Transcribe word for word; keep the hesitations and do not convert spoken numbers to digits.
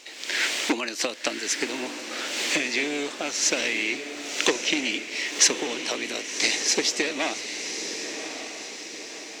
生まれ育ったんですけども、じゅうはっさいを機にそこを旅立って、そしてまあ